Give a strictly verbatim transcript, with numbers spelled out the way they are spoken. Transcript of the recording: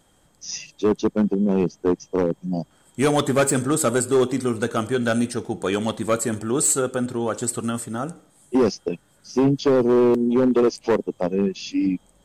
ceea ce pentru noi este extraordinar. E o motivație în plus? Aveți două titluri de campion, dar nicio cupă. E o motivație în plus pentru acest turneu final? Este. Sincer, eu îmi doresc foarte tare și